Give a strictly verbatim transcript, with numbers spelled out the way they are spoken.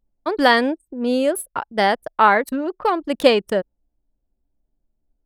Don't blend meals that are too complicated.